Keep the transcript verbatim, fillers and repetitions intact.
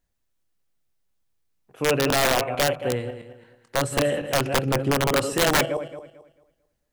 sobre el aguacate. Entonces, alternativa número C, aguacate.